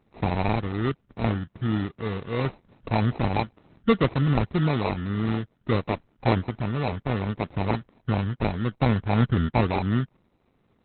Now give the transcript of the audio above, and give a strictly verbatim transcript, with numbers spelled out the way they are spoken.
สาหรือ ไอ พี เอ เอส ของสหรัฐได้จัดสัมมนาขึ้นเมื่อวานนี้เกี่ยวกับความสัมพันธ์ระหว่างไต้หวันกับสหรัฐหลังการเลือกตั้งท้องถิ่นไต้หวัน